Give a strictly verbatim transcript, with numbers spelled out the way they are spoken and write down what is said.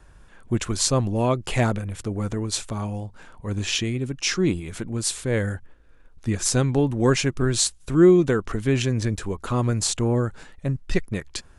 which was some log cabin if the weather was foul, or the shade of a tree if it was fair. The assembled worshippers threw their provisions into a common store and picnicked